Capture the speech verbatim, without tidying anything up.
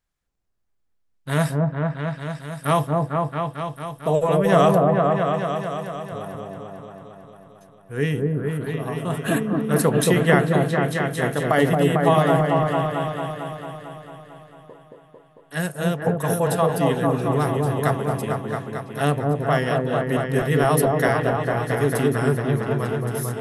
ฮะฮะฮะฮะฮะฮะเอาเอาเอาเอาเอาเอาโตแล้วไม่ใช่เหรอไม่ใช่เหรอไม่ใช่เหรอไม่ใช่เหรอไม่ใช่เหรออะไรเฮ้ยเฮ้ยแล้วฉงชิ่งอยากอยากอยากอยากอยากจะไปที่นี่เพราะอะไรเออเออผมก็โคตรชอบจีนเลยรู้ว่าผมกลับไปจีนเออผมไปอ่ะปีเดือนที่แล้วสงกรานต์ไปเที่ยวจีนนะ